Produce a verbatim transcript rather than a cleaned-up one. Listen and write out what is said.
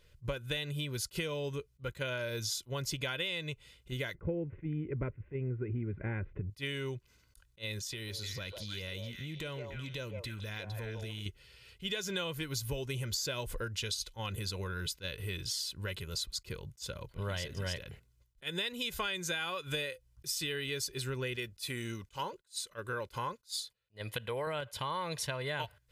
but then he was killed because once he got in, he got cold feet about the things that he was asked to do. And Sirius is like, yeah, you, you don't you don't do that, Voldy. He doesn't know if it was Voldy himself or just on his orders that his Regulus was killed. So right, right. Dead. And then he finds out that Sirius is related to Tonks, our girl Tonks. Nymphadora Tonks, hell yeah.